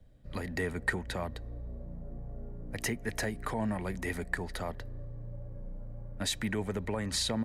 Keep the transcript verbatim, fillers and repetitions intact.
like David Coulthard. I take the tight corner like David Coulthard. I speed over the blind summit